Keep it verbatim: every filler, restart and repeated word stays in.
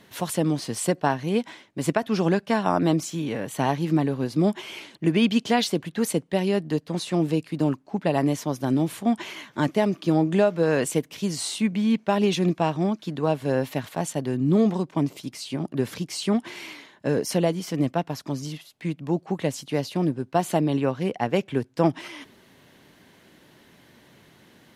forcément se séparer, mais c'est pas toujours le cas, hein, même si euh, ça arrive malheureusement. Le baby clash, c'est plutôt cette période de tension vécue dans le couple à la naissance d'un enfant, un terme qui englobe euh, cette crise subie par les jeunes parents qui doivent euh, faire face à de nombreux points de friction. De friction. Euh, cela dit, ce n'est pas parce qu'on se dispute beaucoup que la situation ne peut pas s'améliorer avec le temps.